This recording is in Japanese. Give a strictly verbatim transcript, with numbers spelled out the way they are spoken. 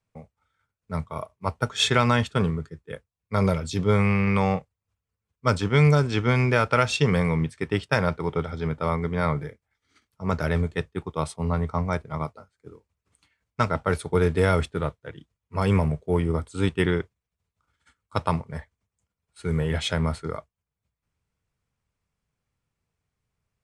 なんか全く知らない人に向けて、なんなら自分の、まあ自分が自分で新しい面を見つけていきたいなってことで始めた番組なので、あんま誰向けっていうことはそんなに考えてなかったんですけど、なんかやっぱりそこで出会う人だったり、まあ今も交友が続いている方もね、数名いらっしゃいますが、